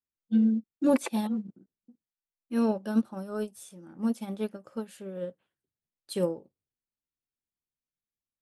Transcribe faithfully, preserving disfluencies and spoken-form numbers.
嗯，目前因为我跟朋友一起嘛，目前这个课是九